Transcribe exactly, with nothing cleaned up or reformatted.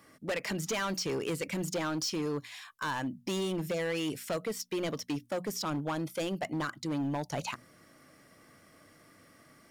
what it comes down to is it comes down to um, being very focused, being able to be focused on one thing, but not doing multitasking.